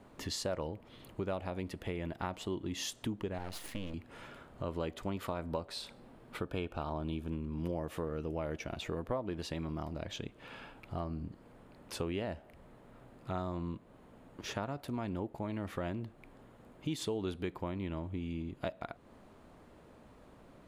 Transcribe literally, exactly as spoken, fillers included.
to settle without having to pay an absolutely stupid ass fee of like twenty-five bucks for PayPal and even more for the wire transfer, or probably the same amount actually. Um, so yeah, um, shout out to my NoCoiner friend. He sold his Bitcoin, you know, he, I, I